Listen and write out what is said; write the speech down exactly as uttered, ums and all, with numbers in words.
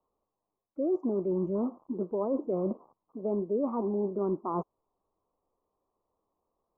"There's no danger," the boy said when they had moved on past.